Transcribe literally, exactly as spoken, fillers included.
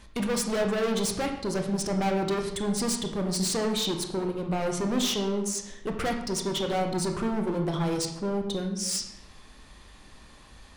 It was the outrageous practice of Mister Meredith to insist upon his associates calling him by his initials, a practice which had earned his approval in the highest quarters.